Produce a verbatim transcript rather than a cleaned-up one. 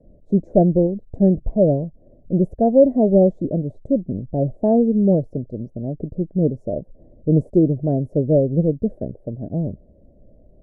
She trembled, turned pale, and discovered how well she understood me by a thousand more symptoms than I could take notice of, in a state of mind so very little different from her own.